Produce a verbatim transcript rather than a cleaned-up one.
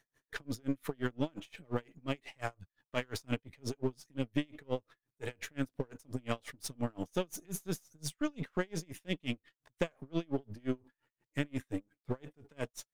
comes in for your lunch, right, might have virus on it because it was in a vehicle that had transported something else from somewhere else. So it's, it's this, this really crazy thinking that that really will do anything, right? That that's